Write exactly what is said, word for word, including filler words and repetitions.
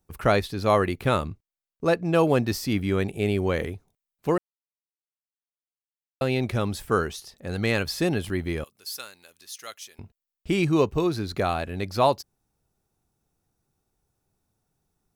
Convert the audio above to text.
of Christ has already come. Let no one deceive you in any way. For rebellion comes first, and the man of sin is revealed, the son of destruction. He who opposes God and exalts